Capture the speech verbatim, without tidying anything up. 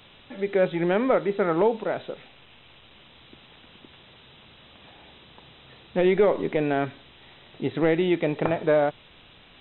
because you remember these are a low pressure. There you go. You can uh, it's ready. You can connect the